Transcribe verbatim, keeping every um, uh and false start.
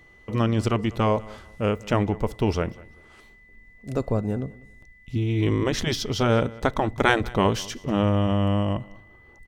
pewno nie zrobi to w ciągu powtórzeń. Dokładnie. No. I myślisz, że taką prędkość